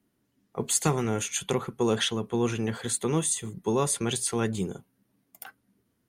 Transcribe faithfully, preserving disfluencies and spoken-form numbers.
Обставиною, що трохи полегшила положення хрестоносців, була смерть Саладіна.